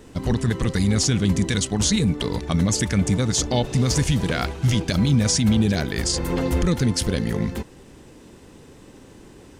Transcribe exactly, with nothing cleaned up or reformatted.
Aporte de proteínas del veintitrés por ciento, además de cantidades óptimas de fibra, vitaminas y minerales. Protemix Premium.